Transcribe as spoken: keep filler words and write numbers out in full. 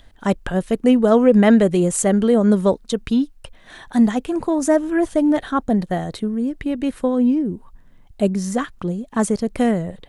I perfectly well remember the assembly on the Vulture Peak, and I can cause everything that happened there to reappear before you, exactly as it occurred.